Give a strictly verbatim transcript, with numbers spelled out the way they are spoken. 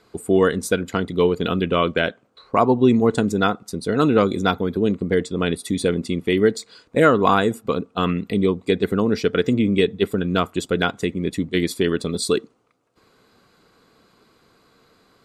for instead of trying to go with an underdog that probably more times than not, since they're an underdog, is not going to win compared to the minus two seventeen favorites. They are live, but um, and you'll get different ownership, but I think you can get different enough just by not taking the two biggest favorites on the slate.